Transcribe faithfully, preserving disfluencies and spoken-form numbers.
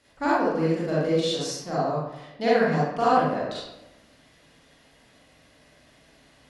Probably the vivacious fellow never had thought of it.